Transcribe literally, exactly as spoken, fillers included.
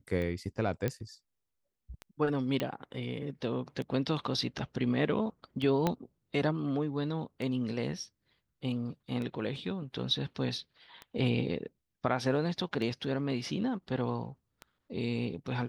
que hiciste la tesis? Bueno, mira, eh, te, te cuento dos cositas. Primero, yo era muy bueno en inglés en, en el colegio, entonces, pues, eh, para ser honesto, quería estudiar medicina, pero eh, pues al